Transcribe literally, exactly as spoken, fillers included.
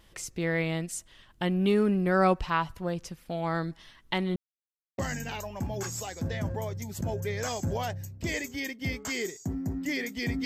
experience, a new neural pathway to form, and burning out on a motorcycle. Damn, bro, you smoked it up, boy. Get it, get it, get it, get it. Get it, get it, get it.